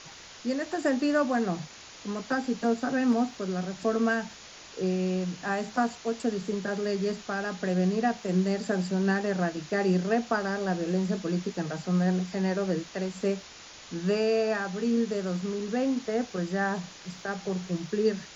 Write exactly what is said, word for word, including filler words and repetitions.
Y en este sentido, bueno, como casi todos sabemos, pues la reforma eh, a estas ocho distintas leyes para prevenir, atender, sancionar, erradicar y reparar la violencia política en razón de género del trece de abril de dos mil veinte, pues ya está por cumplir